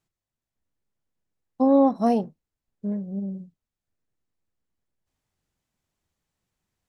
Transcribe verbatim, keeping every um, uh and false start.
ああ、はい。うんうん。